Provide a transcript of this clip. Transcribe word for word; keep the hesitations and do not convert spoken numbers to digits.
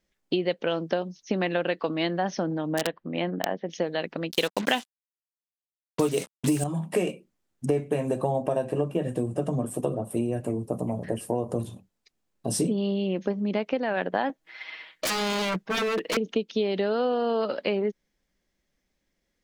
y de pronto si me lo recomiendas o no me recomiendas el celular que me quiero comprar. Oye, digamos que depende como para qué lo quieres. ¿Te gusta tomar fotografías? ¿Te gusta tomarte fotos? ¿Así? Sí, pues mira que la verdad, eh, por el que quiero es